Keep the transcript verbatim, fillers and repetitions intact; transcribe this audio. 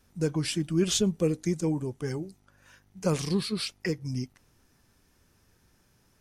de constituir-se en partit europeu dels russos ètnics.